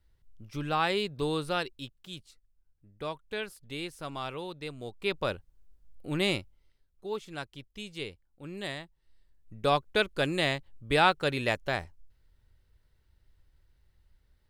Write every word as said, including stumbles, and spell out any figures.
जुलाई दो ज्हार इक्की च डाक्टर्स डे समारोह् दे मौके पर उ'नें घोशना कीती जे उ'न्नै डाक्टर कन्नै ब्याह् करी लैता ऐ।